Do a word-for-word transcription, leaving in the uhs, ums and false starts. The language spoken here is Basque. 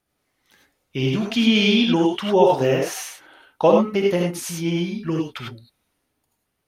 Edukiei lotu ordez, konpetentziei lotu.